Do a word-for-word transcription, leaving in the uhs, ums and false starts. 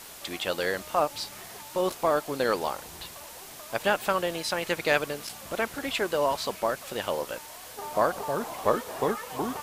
to each other, and pups both bark when they're alarmed. I've not found any scientific evidence, but I'm pretty sure they'll also bark for the hell of it. Bark, bark, bark, bark, bark.